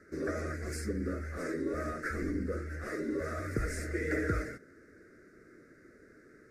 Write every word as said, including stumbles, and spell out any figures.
aslında Allah, kanımda Allah, tasbih.